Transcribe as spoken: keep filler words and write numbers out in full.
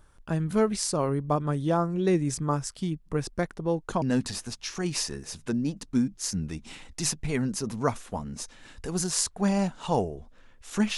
I'm very sorry, but my young ladies must keep respectable con- Notice the traces of the neat boots and the disappearance of the rough ones. There was a square hole, fresh